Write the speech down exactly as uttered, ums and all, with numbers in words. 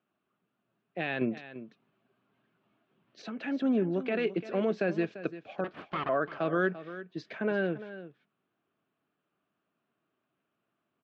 And, and sometimes when you look at it, it's almost as if the parts that are covered just kind of